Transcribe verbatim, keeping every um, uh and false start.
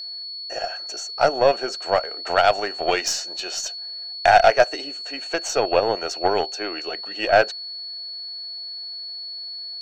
yeah, just I love his gra- gravelly voice and just I got the he he fits so well in this world too. He's like he adds